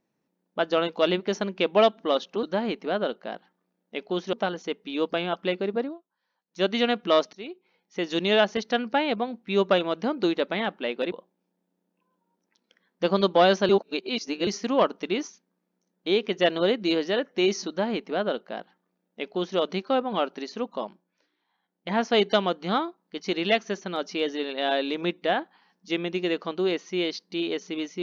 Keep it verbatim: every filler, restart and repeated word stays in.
बा जने क्वालिफिकेशन केवल प्लस टू दा हेतिबा दरकार इक्कीस रो ताले से पीओ पई अप्लाई करि परिबो जदि जने प्लस थ्री से जूनियर असिस्टेंट पई एवं पीओ पई मध्य दुईटा पई अप्लाई करिवो देखंतु बयस इक्कीस रु अड़तीस एक जनवरी दो हज़ार तेईस सुधा हेतिबा दरकार इक्कीस रु अधिक एवं अड़तीस रु कम यह सहित मध्य किछि रिलैक्सेशन अछि एज लिमिट टा जेमिति कि देखंतु एससी एसटी एससीबीसी